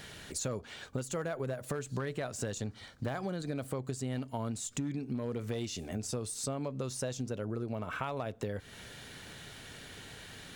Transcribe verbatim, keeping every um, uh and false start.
So let's start out with that first breakout session. That one is going to focus in on student motivation. And so some of those sessions that I really want to highlight there